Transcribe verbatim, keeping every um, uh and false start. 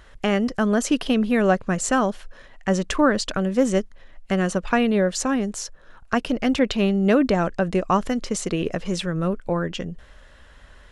And, unless he came here like myself, as a tourist on a visit, and as a pioneer of science, I can entertain no doubt of the authenticity of his remote origin.